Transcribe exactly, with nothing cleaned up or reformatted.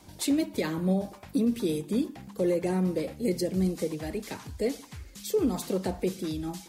Ci mettiamo in piedi con le gambe leggermente divaricate sul nostro tappetino